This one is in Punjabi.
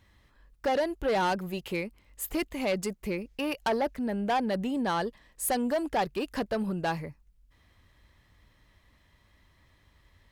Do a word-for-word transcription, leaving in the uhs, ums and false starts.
ਕਰਨਪ੍ਰਯਾਗ ਵਿਖੇ ਸਥਿਤ ਹੈ ਜਿੱਥੇ ਇਹ ਅਲਕਨੰਦਾ ਨਦੀ ਨਾਲ ਸੰਗਮ ਕਰਕੇ ਖ਼ਤਮ ਹੁੰਦਾ ਹੈ।